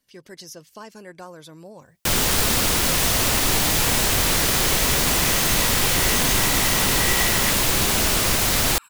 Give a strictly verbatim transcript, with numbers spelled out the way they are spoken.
for your purchase of five hundred dollars or more.